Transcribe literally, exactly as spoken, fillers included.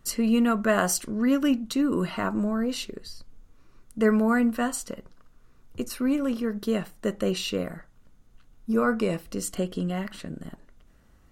who you know best really do have more issues. They're more invested. It's really your gift that they share. Your gift is taking action then.